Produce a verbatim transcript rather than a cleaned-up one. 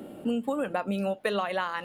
มึงพูดเหมือนแบบมีงบเป็นร้อยล้าน